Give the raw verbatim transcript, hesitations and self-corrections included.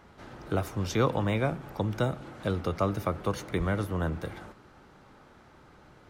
La funció omega compta el total de factors primers d'un enter.